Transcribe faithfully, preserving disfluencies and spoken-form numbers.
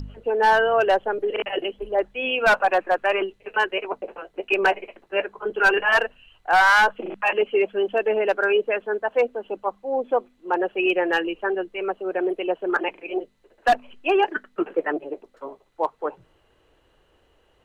funcionado la Asamblea Legislativa para tratar el tema de, bueno, de qué manera poder controlar a fiscales y defensores de la provincia de Santa Fe. Esto se pospuso, van a seguir analizando el tema seguramente la semana que viene. Y hay otros que también se pospuesto.